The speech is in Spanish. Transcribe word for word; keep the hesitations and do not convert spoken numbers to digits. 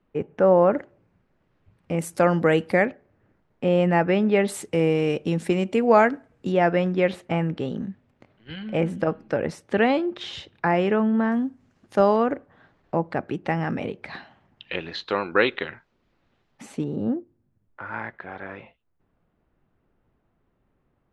eh, Thor, Stormbreaker, en Avengers eh, Infinity War y Avengers Endgame. Mm. Es Doctor Strange, Iron Man, Thor o Capitán América. El Stormbreaker. Sí. Ah, caray.